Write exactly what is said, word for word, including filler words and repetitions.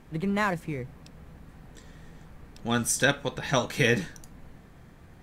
They're getting out of here. One step? What the hell, kid?